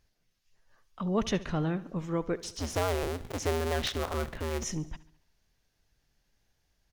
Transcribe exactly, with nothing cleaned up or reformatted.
A watercolour of Robert's design is in the National Archives in Paris.